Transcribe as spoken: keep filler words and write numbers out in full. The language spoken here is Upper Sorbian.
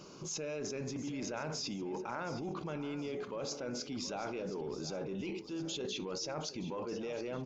Chce sensibilizaciju a wukmanjenje chwostanskich zarjadow za delikty přećiwo serbskim wobydlerjam